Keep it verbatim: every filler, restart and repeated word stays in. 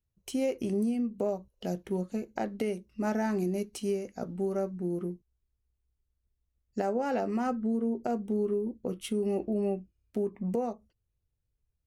tye inyim bok latwoke adek ma rangine tye aburaburu. Lawala ma buru aburu ocungo umo but bok